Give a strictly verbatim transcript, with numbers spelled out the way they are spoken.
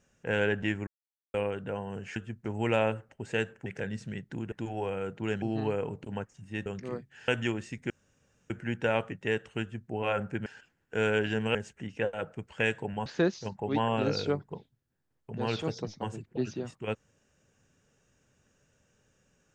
Euh, les développeurs dans chez du Pivot là procèdent pour mécanismes et tout, tout, euh, tous les mots Mhm. euh, automatisés. Donc, euh, Ouais. très bien aussi que plus tard, peut-être, tu pourras un peu. Euh, j'aimerais expliquer à peu près comment, donc, Process, oui, comment, bien euh, sûr. com- Bien comment le sûr, ça sera traitement se avec passe, plaisir. histoire